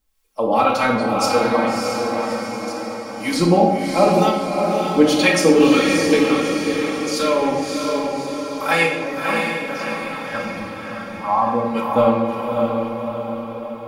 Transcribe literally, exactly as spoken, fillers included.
a lot of times when still like usable out of them, which takes a little bit of thinking. So I, I have a problem with them.